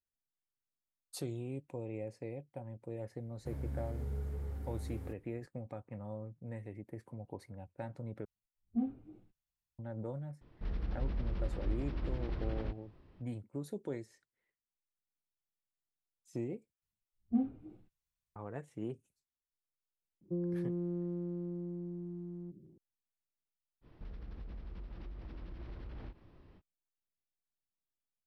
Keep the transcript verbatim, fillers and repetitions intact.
Sí, podría ser, también podría ser, no sé qué tal, o si prefieres como para que no necesites como cocinar tanto ni preparar unas donas, algo como casualito o incluso pues, sí, ahora sí.